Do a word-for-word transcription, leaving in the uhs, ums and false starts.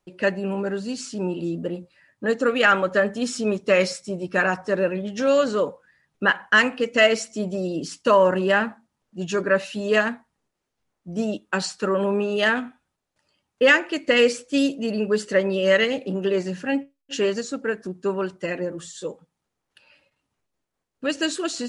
di numerosissimi libri. Noi troviamo tantissimi testi di carattere religioso, ma anche testi di storia, di geografia, di astronomia e anche testi di lingue straniere, inglese e francese, soprattutto Voltaire e Rousseau. Questa sua